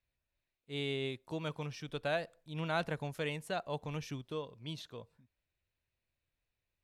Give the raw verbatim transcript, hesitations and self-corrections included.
E come ho conosciuto te, in un'altra conferenza ho conosciuto Misko.